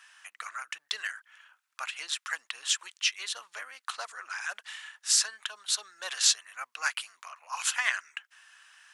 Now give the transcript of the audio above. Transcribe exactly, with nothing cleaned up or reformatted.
He'd gone out to dinner, but his prentice, which is a very clever lad, sent him some medicine in a blacking bottle offhand.